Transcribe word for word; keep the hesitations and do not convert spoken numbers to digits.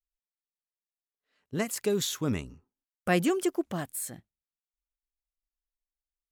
Let's go swimming. Пойдемте купаться.